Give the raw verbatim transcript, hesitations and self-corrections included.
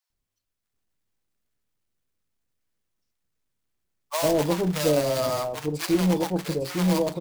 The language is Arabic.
اه باخد آه، بروتين وباخد كرياتين وباخد